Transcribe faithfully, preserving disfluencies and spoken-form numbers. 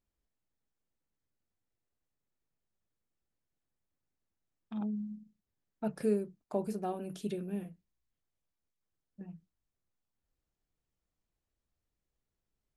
아, 아, 그, 거기서 나오는 기름을. 네.